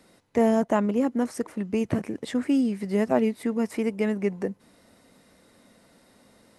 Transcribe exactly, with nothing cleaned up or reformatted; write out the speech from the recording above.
ت- تعمليها بنفسك في البيت. هتل... شوفي فيديوهات على اليوتيوب هتفيدك جامد جدا.